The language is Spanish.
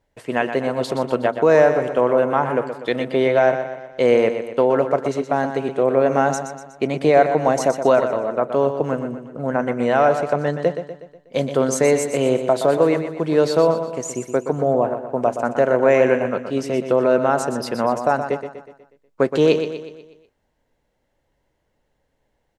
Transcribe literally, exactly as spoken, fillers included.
Al final tenían ese montón de acuerdos y todo lo demás, a lo que tienen que llegar eh, todos los participantes y todo lo demás, tienen que llegar como a ese acuerdo, ¿verdad? Todos como en unanimidad básicamente. Entonces eh, pasó algo bien curioso, que sí fue como con bastante revuelo en las noticias y todo lo demás, se mencionó bastante, fue que